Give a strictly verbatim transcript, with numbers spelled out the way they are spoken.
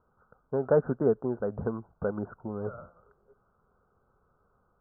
Then guy shooting at things like damn primary school man.